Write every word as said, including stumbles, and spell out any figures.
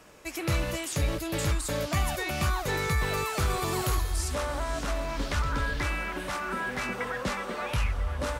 We can make this dream come true, so let's break all the rules.